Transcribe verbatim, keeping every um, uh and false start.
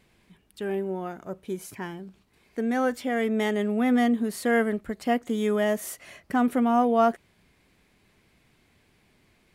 during war or peacetime. The military men and women who serve and protect the U S come from all walks